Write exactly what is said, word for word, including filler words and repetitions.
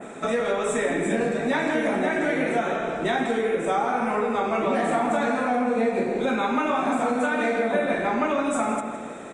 വ്യവസ്ഥയനുസരിച്ച് ഞാൻ ചോദിക്കാം ഞാൻ ചോദിക്കട്ടെ സാർ ഞാൻ ചോദിക്കട്ടെ സാറിനോട് നമ്മൾ സംസാരിക്കണം ഇല്ല നമ്മൾ വന്ന് സംസാരിക്കില്ല നമ്മൾ വന്ന്